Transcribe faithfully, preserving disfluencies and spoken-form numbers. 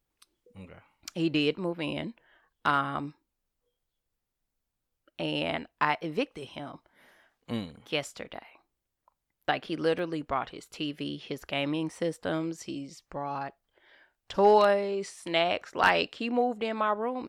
Okay. He did move in. Um, and I evicted him mm. yesterday. Like, he literally brought his T V, his gaming systems. He's brought toys, snacks. Like, he moved in my room